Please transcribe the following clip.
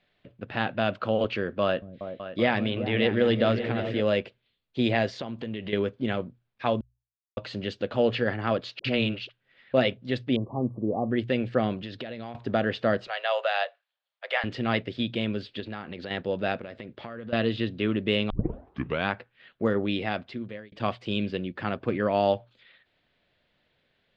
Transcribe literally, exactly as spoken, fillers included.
the Pat Bev culture. But, but yeah, I mean, dude, it really does kind of feel like he has something to do with, you know, how it looks and just the culture and how it's changed. Like, just the intensity, everything from just getting off to better starts. And I know that, again, tonight the Heat game was just not an example of that, but I think part of that is just due to being back, where we have two very tough teams and you kind of put your all